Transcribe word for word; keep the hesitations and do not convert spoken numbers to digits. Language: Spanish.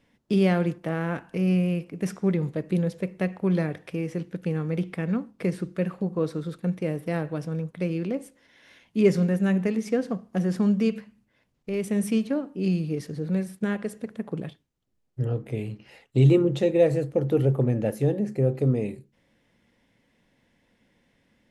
Y ahorita eh, descubrí un pepino espectacular que es el pepino americano, que es súper jugoso, sus cantidades de agua son increíbles y es un snack delicioso. Haces un dip eh, sencillo y eso, eso es un snack espectacular. Ok. Lili, muchas gracias por tus recomendaciones. Creo que me